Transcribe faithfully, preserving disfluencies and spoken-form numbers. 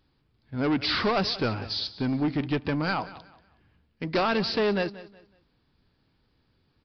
and they would trust us, then we could get them out. And God is saying that